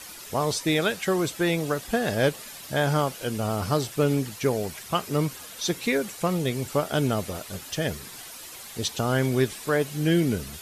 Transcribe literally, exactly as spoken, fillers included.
Whilst the Electra was being repaired, Earhart and her husband, George Putnam, secured funding for another attempt, this time with Fred Noonan,